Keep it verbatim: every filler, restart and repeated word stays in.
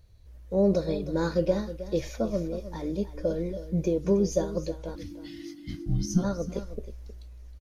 André Marga est formé à l'École des beaux-arts de Paris, Arts déco.